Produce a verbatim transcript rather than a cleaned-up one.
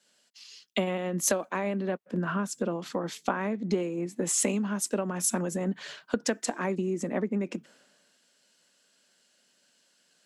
And so I ended up in the hospital for five days, the same hospital my son was in, hooked up to I Vs and everything they could